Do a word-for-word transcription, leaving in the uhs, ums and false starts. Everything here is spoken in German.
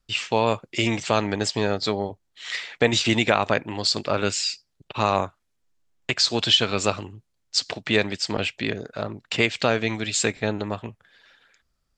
ich vor, irgendwann, wenn es mir so, wenn ich weniger arbeiten muss und alles, ein paar exotischere Sachen zu probieren, wie zum Beispiel ähm, Cave Diving würde ich sehr gerne machen.